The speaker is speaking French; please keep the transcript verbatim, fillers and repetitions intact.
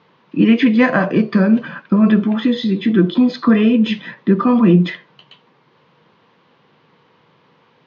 Il étudia à Eton avant de poursuivre ses études au King's College de Cambridge.